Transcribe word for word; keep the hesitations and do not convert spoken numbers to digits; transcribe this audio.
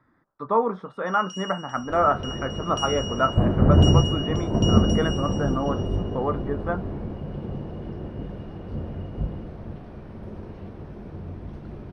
تطور الشخصيه، نعم سنيب احنا حبيناه عشان احنا اكتشفنا الحقيقه كلها في الاخر، بس برضه جيمي انا بتكلم في نقطه ان هو شخصيته اتطورت جدا.